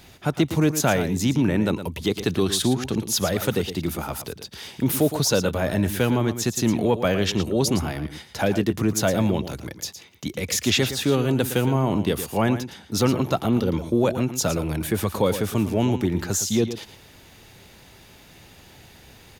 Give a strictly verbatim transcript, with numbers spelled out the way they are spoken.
hat die Polizei in sieben Ländern Objekte durchsucht und zwei Verdächtige verhaftet. Im Fokus sei dabei eine Firma mit Sitz im oberbayerischen Rosenheim, teilte die Polizei am Montag mit. Die Ex-Geschäftsführerin der Firma und ihr Freund sollen unter anderem hohe Anzahlungen für Verkäufe von Wohnmobilen kassiert